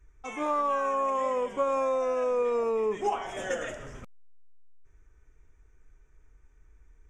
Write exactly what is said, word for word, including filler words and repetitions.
Boo! Boo! What?